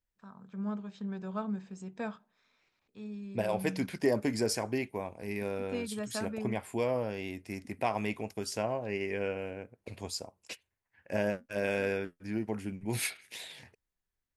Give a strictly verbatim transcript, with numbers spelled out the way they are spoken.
Enfin, le moindre film d'horreur me faisait peur. Bah, en Et fait, tout est un peu exacerbé, quoi. Et tout est euh, surtout que c'est la exacerbé, oui. première fois et t'es t'es pas armé contre ça et euh, contre ça. Euh, euh, désolé pour le jeu de mots.